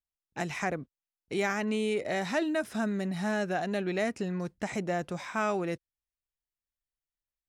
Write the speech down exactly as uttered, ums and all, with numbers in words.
الحرب. يعني هل نفهم من هذا أن الولايات المتحدة تحاول